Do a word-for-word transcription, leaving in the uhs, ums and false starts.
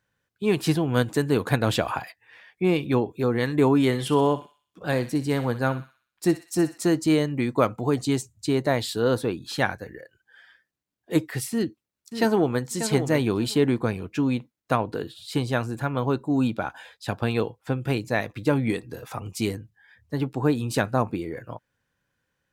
因为其实我们真的有看到小孩，因为有有人留言说，哎，这间文章这这这间旅馆不会接接待十二岁以下的人，哎，可是像是我们之前在有一些旅馆有注意到的现象是，他们会故意把小朋友分配在比较远的房间，那就不会影响到别人哦。